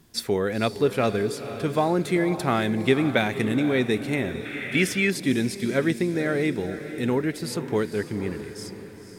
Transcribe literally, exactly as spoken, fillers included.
for and uplift others, to volunteering time and giving back in any way they can, V C U students do everything they are able in order to support their communities.